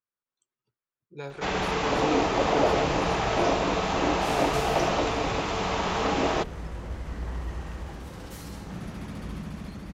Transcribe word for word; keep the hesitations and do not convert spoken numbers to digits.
Las